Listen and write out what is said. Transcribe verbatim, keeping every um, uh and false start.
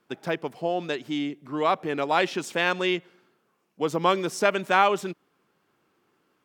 the type of home that he grew up in. Elisha's family was among the seven thousand